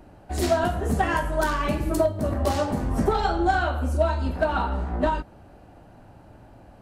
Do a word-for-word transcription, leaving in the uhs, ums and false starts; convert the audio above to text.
To love the stars align from up above. To fall in love is what you've got, not